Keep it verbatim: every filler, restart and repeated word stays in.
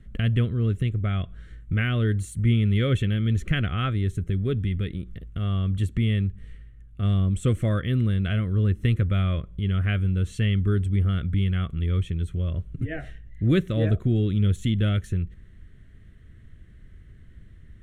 I don't really think about mallards being in the ocean. I mean, it's kind of obvious that they would be, but um, just being um, so far inland, I don't really think about, you know, having the same birds we hunt being out in the ocean as well. Yeah. With all yeah. the cool, you know, sea ducks and